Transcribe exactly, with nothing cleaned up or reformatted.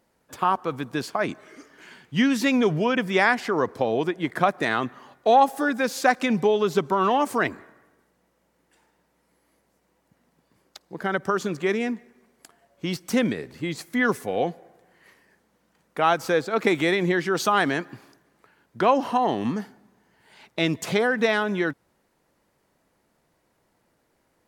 top of it this height. Using the wood of the Asherah pole that you cut down, offer the second bull as a burnt offering. What kind of person's Gideon? He's timid. He's fearful. God says, okay, Gideon, here's your assignment. Go home and tear down your